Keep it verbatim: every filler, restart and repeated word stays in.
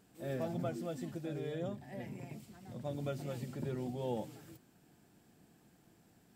네, 방금 말씀하신 그대로예요? 네. 방금 말씀하신 그대로고